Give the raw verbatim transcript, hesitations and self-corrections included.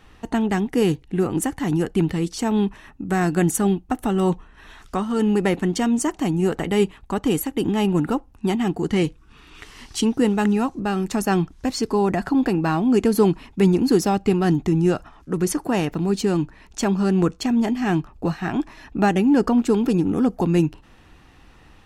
tăng đáng kể lượng rác thải nhựa tìm thấy trong và gần sông Buffalo. Có hơn mười bảy phần trăm rác thải nhựa tại đây có thể xác định ngay nguồn gốc, nhãn hàng cụ thể. Chính quyền bang New York bang cho rằng PepsiCo đã không cảnh báo người tiêu dùng về những rủi ro tiềm ẩn từ nhựa đối với sức khỏe và môi trường trong hơn một trăm nhãn hàng của hãng và đánh lừa công chúng về những nỗ lực của mình